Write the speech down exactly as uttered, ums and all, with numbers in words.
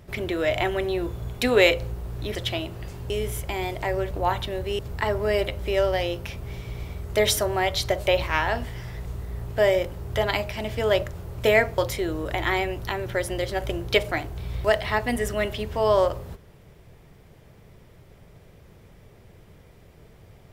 can do it, and when you do it, you have to change. And I would watch movies. I would feel like there's so much that they have, but then I kind of feel like they're able to, and I'm I'm a person. There's nothing different. What happens is when people